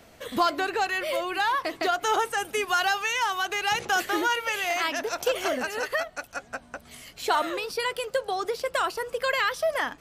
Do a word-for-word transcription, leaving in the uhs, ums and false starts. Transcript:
ভদ্র ঘরের বউরা যত শান্তি বাড়াবে আমাদের আয় তত বাড়বে রে। একদম ঠিক বলেছো। সব মেয়েরা কিন্তু বউদের সাথে অশান্তি করে আসে না,